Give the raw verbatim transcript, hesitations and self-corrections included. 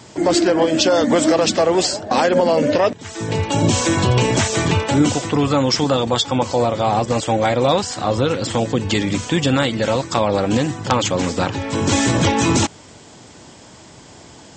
Маселелер боюнча көз караштарыбыз айырмаланып турат. Бүгүнкү уктуруубуздан ушул дагы башка макалаларга аздан соң кайрылабыз. Азыр соңку жергиликтүү жана эл аралык кабарлар менен таанышып алыңыздар.